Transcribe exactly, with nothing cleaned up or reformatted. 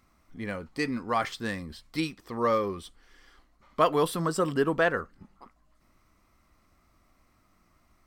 You know, didn't rush things, deep throws. But Wilson was a little better.